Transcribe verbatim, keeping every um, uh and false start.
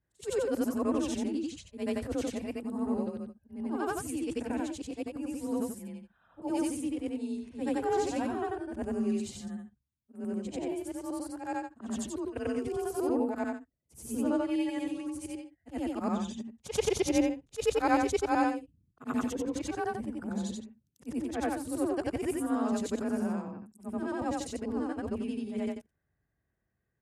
Что за хорошая річ, навіть хорошого народу, нема в світі краще, як мій злознін. О, світе мій, найкраща гарна та велична. Вилучається соска, аж тут прилетіла сорока. Сіла на лінці, як каже, чекай, чекай, чекай. А що чекати не каже? Ти часу соска, ти знала, що казала. Вона бачить, що була на добрі віддять.